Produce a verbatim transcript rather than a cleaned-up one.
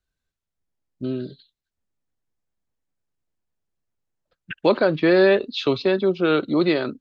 嗯。我感觉首先就是有点